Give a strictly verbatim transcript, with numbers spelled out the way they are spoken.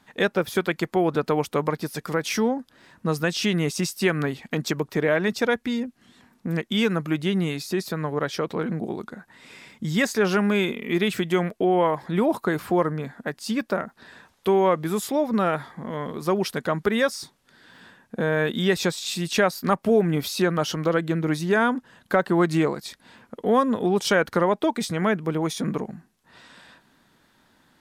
это все-таки повод для того, чтобы обратиться к врачу, назначение системной антибактериальной терапии и наблюдение, естественно, врача-отоларинголога. Если же мы речь ведем о легкой форме отита, то, безусловно, заушный компресс. И я сейчас, сейчас напомню всем нашим дорогим друзьям, как его делать. Он улучшает кровоток и снимает болевой синдром.